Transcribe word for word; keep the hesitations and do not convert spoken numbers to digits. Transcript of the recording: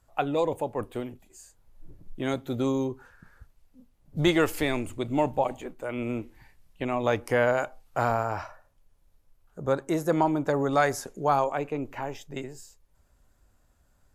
a lot of opportunities, you know, to do bigger films with more budget and, you know, like, uh, uh, but it's the moment I realized, wow, I can cash this